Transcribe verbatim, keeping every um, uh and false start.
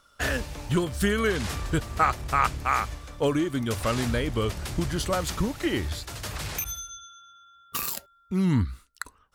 Your villain, or even your friendly neighbor who just loves cookies. Mmm,